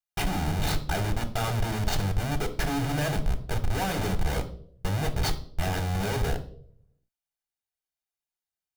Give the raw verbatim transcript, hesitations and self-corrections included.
Choose, I will be onboarding some new but charismatic, but wide input, omnipotent, and noble.